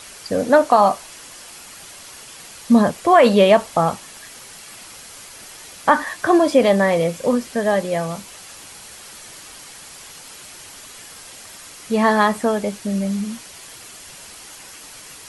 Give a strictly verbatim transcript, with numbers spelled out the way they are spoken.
そう、なんか、まあ、とはいえ、やっぱ、あ、かもしれないです。オーストラリアは。いやー、そうですね。